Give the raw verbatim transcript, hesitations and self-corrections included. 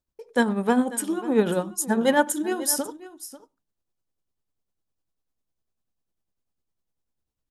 Gerçekten mi? Ben hatırlamıyorum. Sen beni hatırlıyor musun?